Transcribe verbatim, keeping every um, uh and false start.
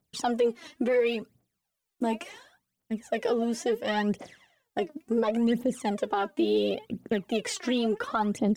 something very, like, I guess, like, elusive and, like, magnificent about the, like, the extreme content